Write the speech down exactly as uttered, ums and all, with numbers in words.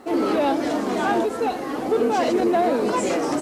Yeah, just uh, put that in the nose.